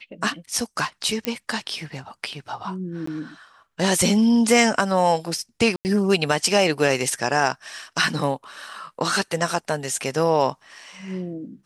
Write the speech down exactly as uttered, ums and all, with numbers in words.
けどあ、ね。そっか。中米か、キューバは、キューバうは。ん。いや、全然、あの、ごっていうふうに間違えるぐらいですから、あの、分かってなかったんですけど、うん。